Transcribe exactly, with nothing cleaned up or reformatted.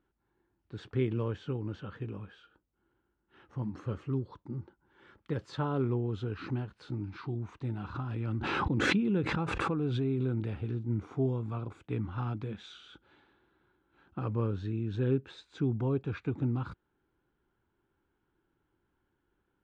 des Peeleus Sohnes Achilleus, vom Verfluchten, der zahllose Schmerzen schuf den Achaiern und viele kraftvolle Seelen der Helden vorwarf dem Hades, aber sie selbst zu Beutestücken machte.